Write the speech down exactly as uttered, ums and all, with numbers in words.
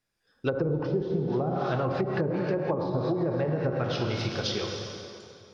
La traducció és singular en el fet que evita qualsevulla mena de personificació.